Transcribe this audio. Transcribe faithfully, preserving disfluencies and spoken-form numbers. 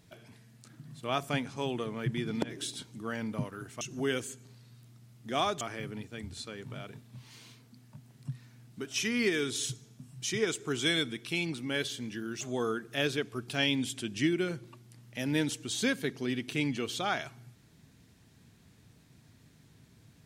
So I think Huldah may be the next granddaughter. With God's, I have anything to say about it. But she is she has presented the king's messenger's word as it pertains to Judah and then specifically to King Josiah.